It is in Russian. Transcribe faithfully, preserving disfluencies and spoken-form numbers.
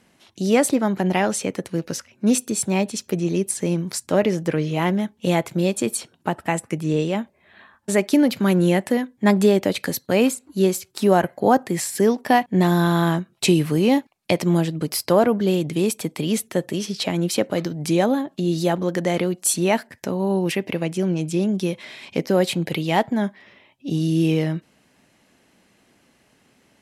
Если вам понравился этот выпуск, не стесняйтесь поделиться им в сторис с друзьями и отметить подкаст «Где я?», закинуть монеты. На где я точка спейс есть ку ар-код и ссылка на чаевые. Это может быть сто рублей, двести, триста, тысяча. Они все пойдут в дело. И я благодарю тех, кто уже переводил мне деньги. Это очень приятно. И